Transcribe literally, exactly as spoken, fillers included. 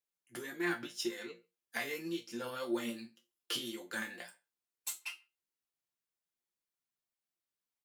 Dwe me abicel aye ngic loyo weng ki Uganda.